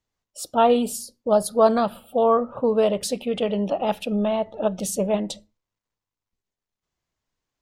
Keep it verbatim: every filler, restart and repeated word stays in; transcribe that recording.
Spies was one of four who were executed in the aftermath of this event.